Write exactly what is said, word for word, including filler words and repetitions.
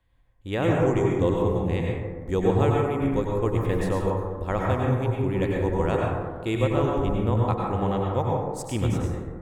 ইয়াৰ উপৰিও দলসমূহে ব্যৱহাৰ কৰি বিপক্ষৰ ডিফেন্সক ভাৰসাম্যহীন কৰি ৰাখিব পৰা কেইবাটাও ভিন্ন আক্ৰমণাত্মক স্কিম আছে।